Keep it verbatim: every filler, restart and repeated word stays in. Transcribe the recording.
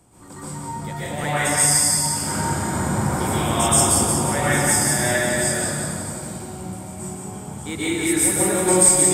Get points. It is one of the most